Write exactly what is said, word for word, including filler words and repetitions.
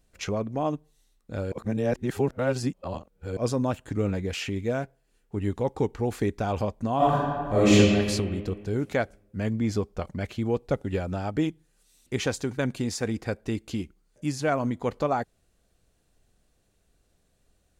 kapcsolatban. A verzi az a nagy különlegessége, hogy ők akkor profétálhatnak, ha Isten megszólította őket, megbízottak, meghívottak, ugye a nábi, és ezt ők nem kényszeríthették ki. Izrael, amikor talál